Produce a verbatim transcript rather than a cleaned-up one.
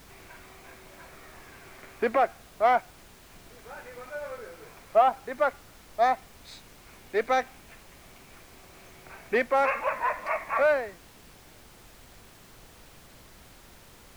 दीपक हाँ हाँ दीपक हाँ दीपक दीपक हे